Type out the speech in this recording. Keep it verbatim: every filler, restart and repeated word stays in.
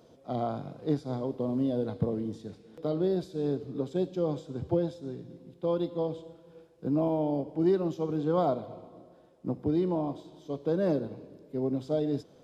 a esa autonomía de las provincias. Tal vez eh, los hechos después eh, históricos eh, no pudieron sobrellevar, no pudimos sostener que Buenos Aires